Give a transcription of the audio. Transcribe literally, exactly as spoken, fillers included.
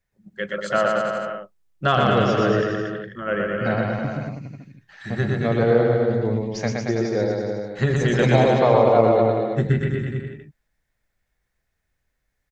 Que te casas. No, no, no, no, Entonces, no lo haría. no, no le veo ningún sentido, o sea, Sí, es como tampoco. favorable.